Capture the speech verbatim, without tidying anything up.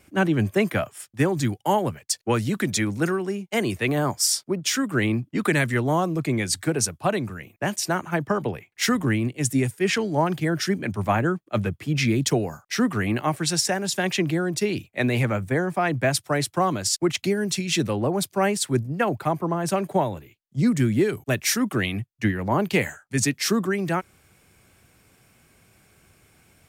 not even think of. They'll do all of it, while you can do literally anything else. With TruGreen, you can have your lawn looking as good as a putting green. That's not hyperbole. TruGreen is the official lawn care treatment provider of the P G A Tour. TruGreen offers a satisfaction guarantee, and they have a verified best price promise, which guarantees you the lowest price with no compromise on quality. You do you. Let TruGreen do your lawn care. Visit TruGreen dot com.